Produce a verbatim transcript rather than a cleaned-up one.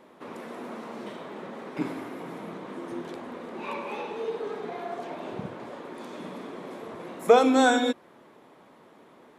فمن